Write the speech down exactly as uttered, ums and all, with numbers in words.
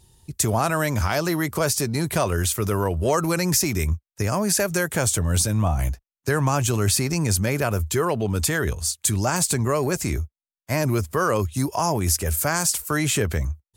to honoring highly requested new colors for their award-winning seating, they always have their customers in mind. Their modular seating is made out of durable materials to last and grow with you. And with Burrow, you always get fast, free shipping.